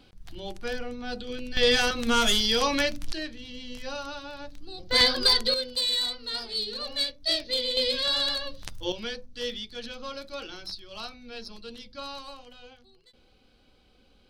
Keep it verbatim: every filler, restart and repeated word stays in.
Mon père m'a donné à Mario Mettevia. Mon père m'a donné à Mario Mettevia. Oh Mettevi que je vole le colin sur la maison de Nicole.